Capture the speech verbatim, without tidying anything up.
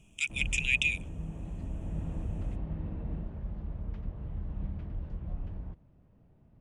But what can I do?